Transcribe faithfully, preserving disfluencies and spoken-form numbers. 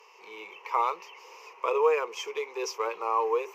you can't. By the way, I'm shooting this right now with